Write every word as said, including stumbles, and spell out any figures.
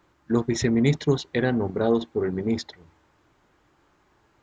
Los viceministros eran nombrados por el ministro.